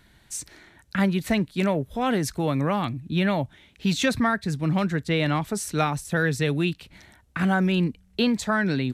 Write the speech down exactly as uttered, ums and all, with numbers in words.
And you'd think, you know, what is going wrong? You know, he's just marked his one hundredth day in office last Thursday week. And I mean, internally,